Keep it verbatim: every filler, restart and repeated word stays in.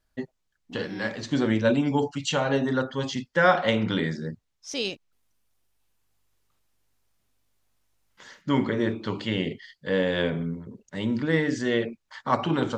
Cioè, Mm, la- scusami, la lingua ufficiale della tua città è inglese. sì, Dunque, hai detto che ehm, è inglese. Ah, tu nel